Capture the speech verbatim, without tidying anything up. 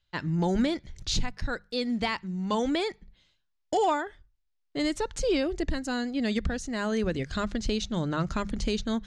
that moment, check her in that moment, or, and it's up to you, depends on, you know, your personality, whether you're confrontational or non-confrontational,